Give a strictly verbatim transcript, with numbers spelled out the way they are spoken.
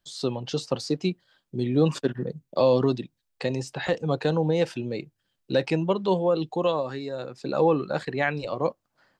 بص مانشستر سيتي مليون في المية. اه رودري كان يستحق مكانه مية في المية. لكن برضه هو الكرة هي في الأول والآخر يعني آراء.